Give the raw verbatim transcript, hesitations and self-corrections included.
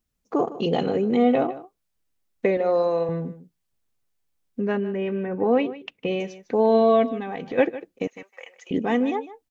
y gano dinero, pero donde me voy es por Nueva York, es en Pensilvania